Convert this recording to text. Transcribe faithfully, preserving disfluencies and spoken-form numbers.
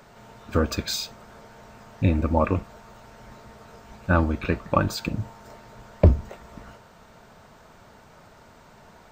vertex in the model, and we click bind skin.